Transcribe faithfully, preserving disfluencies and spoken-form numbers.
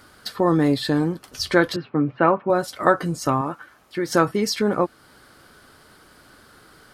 This formation stretches from southwest Arkansas through southeastern Oklahoma.